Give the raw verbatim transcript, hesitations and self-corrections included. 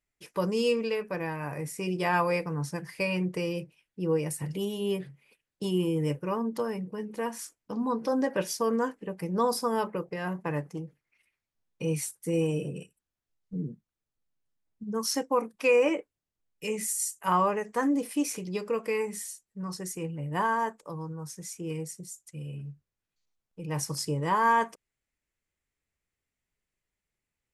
disponible para decir ya voy a conocer gente y voy a salir y de pronto encuentras un montón de personas pero que no son apropiadas para ti. Este, no sé por qué es ahora tan difícil. Yo creo que es, no sé si es la edad o no sé si es este, la sociedad